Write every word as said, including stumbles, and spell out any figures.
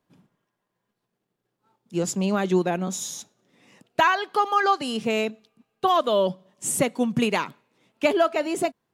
Dios mío, ayúdanos. Tal como lo dije, todo se cumplirá. ¿Qué es lo que dice?